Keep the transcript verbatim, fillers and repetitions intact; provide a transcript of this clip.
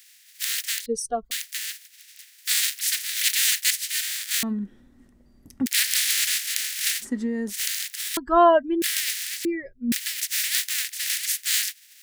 just stuff. Um, messages. Oh my god, here.